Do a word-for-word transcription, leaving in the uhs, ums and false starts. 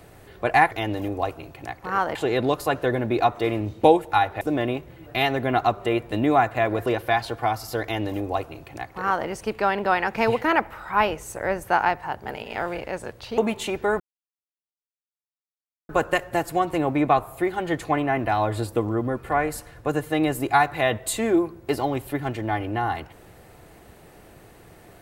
But act and the new Lightning connector. Wow, actually, it looks like they're going to be updating both iPads, the Mini, and they're going to update the new iPad with a faster processor and the new Lightning connector. Wow, they just keep going and going. Okay, what kind of price is the iPad Mini? Are we, is it cheap? It'll be cheaper, but that, that's one thing. It'll be about three hundred twenty-nine dollars is the rumored price, but the thing is the iPad two is only three hundred ninety-nine dollars.